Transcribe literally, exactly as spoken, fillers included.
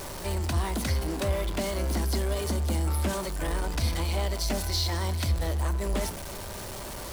Chance to shine, but I've been wasting